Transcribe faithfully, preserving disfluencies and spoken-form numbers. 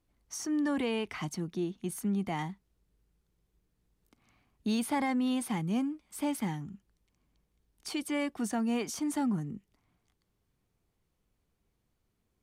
숲노래 가족이 있습니다. 이 사람이 사는 세상. 취재 구성의 신성훈,